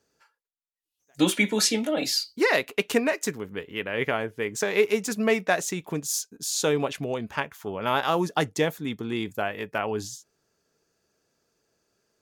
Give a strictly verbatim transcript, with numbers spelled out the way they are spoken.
those people seem nice. Yeah, it connected with me, you know, kind of thing. So it, it just made that sequence so much more impactful. And I, I was, I definitely believe that it, that was